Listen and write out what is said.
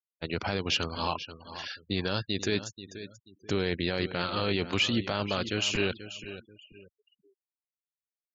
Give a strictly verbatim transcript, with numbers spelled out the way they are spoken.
感觉拍的不是很好。你呢？你对你对对比较一般，呃，也不是一般吧，就是